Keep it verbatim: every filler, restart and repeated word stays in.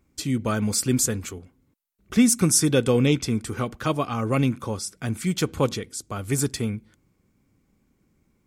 to you by Muslim Central. Please consider donating to help cover our running costs and future projects by visiting